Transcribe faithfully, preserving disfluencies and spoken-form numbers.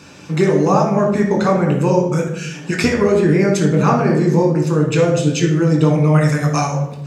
We'll get a lot more people coming to vote, but you can't raise your hands here, but how many of you voted for a judge that you really don't know anything about?